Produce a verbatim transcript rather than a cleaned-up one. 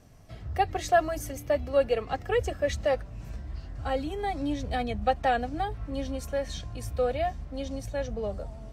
Как пришла мысль стать блогером? Откройте хэштег Алина, ниж... а нет, Ботановна, нижний слэш история, нижний слэш блога.